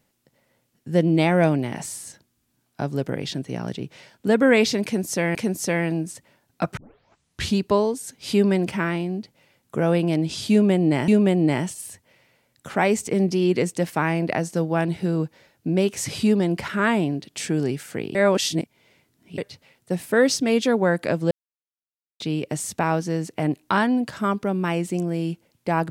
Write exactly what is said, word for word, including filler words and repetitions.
the narrowness of liberation theology. Liberation concern, concerns a people's, humankind, growing in humanness, humanness. Christ indeed is defined as the one who makes humankind truly free. The first major work of liberation espouses an uncompromisingly dogmatic